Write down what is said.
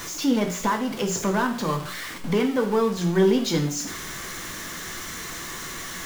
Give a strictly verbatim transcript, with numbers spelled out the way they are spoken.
He had studied Esperanto, then the world's religions,